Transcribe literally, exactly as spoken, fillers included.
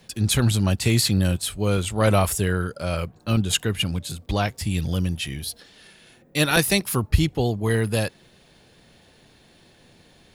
in terms of my tasting notes was right off their uh, own description, which is black tea and lemon juice. And I think for people where that